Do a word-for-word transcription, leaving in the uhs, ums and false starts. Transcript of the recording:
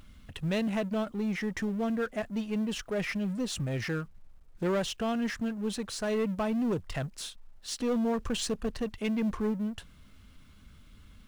But men had not leisure to wonder at the indiscretion of this measure. Their astonishment was excited by new attempts, still more precipitate and imprudent.